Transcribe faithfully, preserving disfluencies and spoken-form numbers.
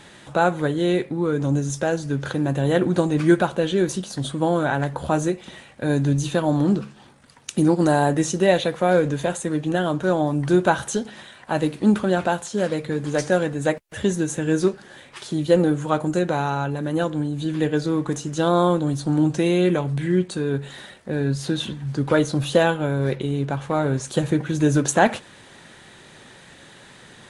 Pas, vous voyez, ou euh, dans des espaces de prêt de matériel, ou dans des lieux partagés aussi qui sont souvent euh, à la croisée euh, de différents mondes. Et donc on a décidé à chaque fois euh, de faire ces webinaires un peu en deux parties, avec une première partie avec euh, des acteurs et des actrices de ces réseaux qui viennent vous raconter bah, la manière dont ils vivent les réseaux au quotidien, dont ils sont montés, leurs buts, euh, euh, ce de quoi ils sont fiers euh, et parfois euh, ce qui a fait plus des obstacles.